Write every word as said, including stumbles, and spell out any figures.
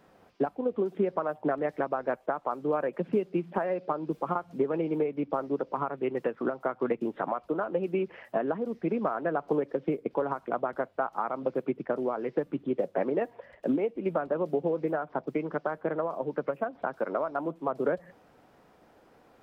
ලකුණු තුන්සිය පනස් නවයක් ලබා ගත්තා. පන්දු වාර එකසිය තිස් හයයි පන්දු පහක් දෙවැනි ඉනිමේදී පන්දුවට පහර දෙන්නට ශ්‍රී ලංකා ක්‍රීඩකින් සමත් වුණා. මෙහිදී ලහිරු පිරිමාන ලකුණු එකසිය එකොළහක් ලබා ගත්තා. ආරම්භක පිටිකරුවා ලෙස පිටියට පැමිණ මේ පිළිබඳව බොහෝ දෙනා සතුටින් කතා කරනවා, ඔහුට ප්‍රශංසා කරනවා. නමුත් මధుර